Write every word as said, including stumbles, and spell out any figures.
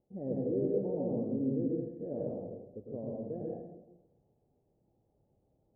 had lived on in this shell because that